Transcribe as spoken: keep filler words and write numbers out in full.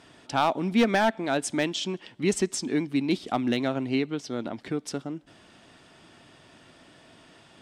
Und wir merken als Menschen, wir sitzen irgendwie nicht am längeren Hebel, sondern am kürzeren.